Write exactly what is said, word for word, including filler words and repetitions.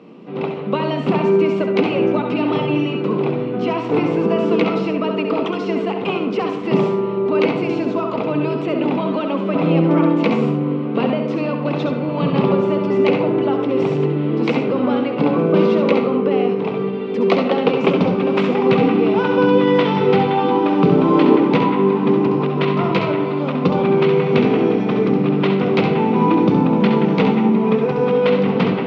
Balançaste, disappeared, wipe your money lipo. Justice is the solution, but the conclusions are injustice. Politicians wako polluted, uongo wanafanyia practice. Baada tu ya kuchagua namba zetu zinaiko blacklist. Tusigombane kuwafanyisha wagombea. Tupendane hizo ndo blocks za kuongea.